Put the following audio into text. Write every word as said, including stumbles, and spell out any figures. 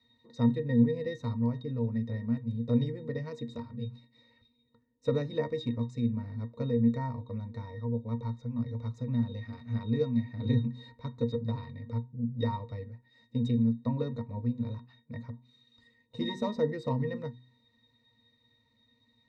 สามจุดหนึ่ง วิ่งให้ได้สามร้อยกิโลในไตรมาสนี้ตอนนี้วิ่งไปได้ห้าสิบสามเองสัปดาห์ที่แล้วไปฉีดวัคซีนมาครับก็เลยไม่กล้าออกกำลังกายเขาบอกว่าพักสักหน่อยก็พักสักนานเลยหาหาเรื่องไงหาเรื่องพักเกือบสัปดาห์เนี่ยพักยาวไปจริงๆต้องเริ่มกลับมาวิ่งแล้วล่ะนะครับคีรีเซา สามจุดสอง มีน้ำหนัก